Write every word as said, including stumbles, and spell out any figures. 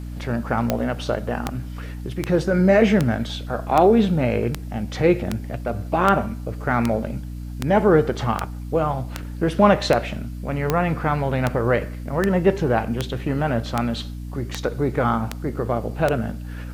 turn crown molding upside down, is because the measurements are always made and taken at the bottom of crown molding, never at the top. Well, there's one exception, when you're running crown molding up a rake, and we're going to get to that in just a few minutes on this Greek, Greek, uh, Greek Revival pediment.